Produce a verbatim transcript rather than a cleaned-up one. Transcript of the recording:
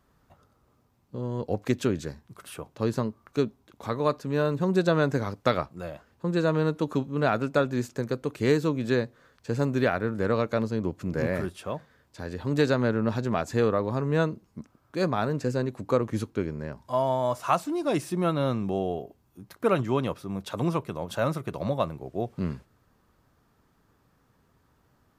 어, 없겠죠 이제. 그렇죠. 더 이상 그 과거 같으면 형제자매한테 갔다가 네. 형제자매는 또 그분의 아들 딸들이 있을 테니까 또 계속 이제 재산들이 아래로 내려갈 가능성이 높은데. 음, 그렇죠. 자 이제 형제자매로는 하지 마세요라고 하면 꽤 많은 재산이 국가로 귀속되겠네요. 어 사순위가 있으면은 뭐 특별한 유언이 없으면 자동스럽게 넘, 자연스럽게 넘어가는 거고. 음.